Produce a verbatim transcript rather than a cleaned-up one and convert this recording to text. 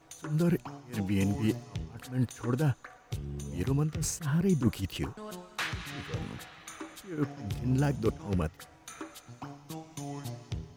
सुन्दर Airbnb apartment छोड्दा मेरो मन त साह्रै दुखी थियो। के गर्नु, यो घिनलाग्दो ठाउँमा थियो।